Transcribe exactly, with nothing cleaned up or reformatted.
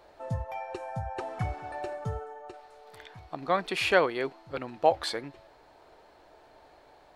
I'm going to show you an unboxing